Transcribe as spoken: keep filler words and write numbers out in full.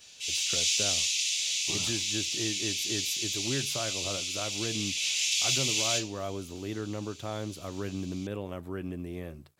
It's stretched out. Wow. It just, just it, it's it's it's a weird cycle. Because I've ridden, I've done the ride where I was the leader a number of times. I've ridden in the middle and I've ridden in the end.